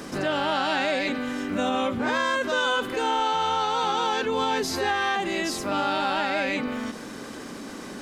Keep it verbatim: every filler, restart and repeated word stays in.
died, the wrath of God was satisfied.